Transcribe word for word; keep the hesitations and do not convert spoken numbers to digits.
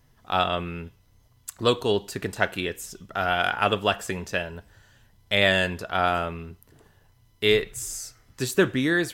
um, local to Kentucky. It's uh, out of Lexington, and um, it's just their beer is